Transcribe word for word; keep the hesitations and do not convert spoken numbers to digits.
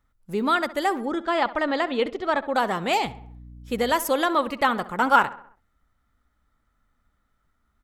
விமானத்துல ஊறுகாய் அப்பளம் எல்லாம் எடுத்துட்டு வரக்கூடாதாமே? இதெல்லாம் சொல்லாம விட்டுட்டான் அந்த கடங்காரன்.